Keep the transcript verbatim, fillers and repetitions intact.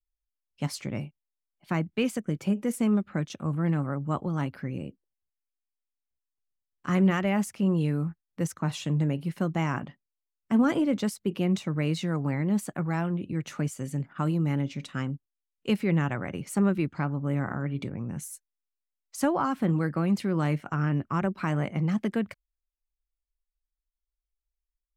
yesterday. If I basically take the same approach over and over, what will I create? I'm not asking you this question to make you feel bad. I want you to just begin to raise your awareness around your choices and how you manage your time. If you're not already, some of you probably are already doing this. So often we're going through life on autopilot and not the good